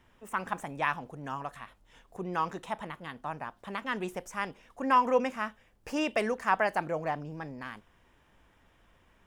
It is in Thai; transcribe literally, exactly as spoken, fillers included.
ฟังคำสัญญาของคุณน้องแล้วค่ะคุณน้องคือแค่พนักงานต้อนรับพนักงานรีเซพชันคุณน้องรู้ไหมคะพี่เป็นลูกค้าประจำโรงแรมนี้มานาน